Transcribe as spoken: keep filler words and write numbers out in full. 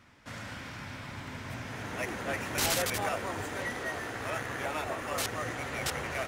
Like, like,